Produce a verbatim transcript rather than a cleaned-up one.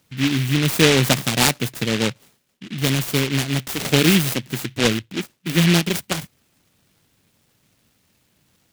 γίνεσαι ζαχαράτος, ξέρω εγώ, για να, σε, να, να ξεχωρίζεις από τους υπόλοιπους, για να προσπαθείς